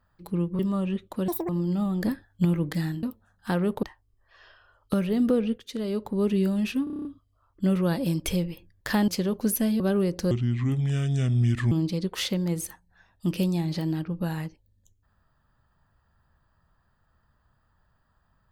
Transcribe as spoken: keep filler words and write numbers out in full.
Kurubimo rurikukoresa munonga n'Oruganda ahabw'okuba orurembe orurikukirayo kuba oruyonjo n'orwa Entebbe kandi kiro kuzayo barwetoreirwe emyanya mirungi erikushemeza nk'enyanja na Rubaare.